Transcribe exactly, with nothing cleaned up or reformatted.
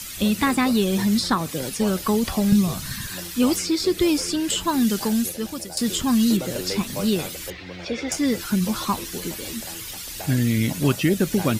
诶，大家也很少的这个沟通了，尤其是对新创的公司或者是创意的产业，其实是很不好的，对不对？嗯，我觉得不管